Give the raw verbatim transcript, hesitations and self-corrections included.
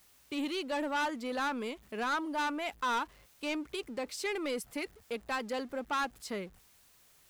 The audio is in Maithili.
टिहरी गढ़वाल जिलामे राम गाममे आ केम्प्टीक दक्षिणमे स्थित एकटा जलप्रपात छै।